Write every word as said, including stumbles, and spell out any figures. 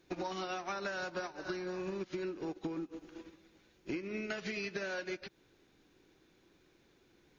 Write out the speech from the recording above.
بعضها على بعض في الأكل إن في ذلك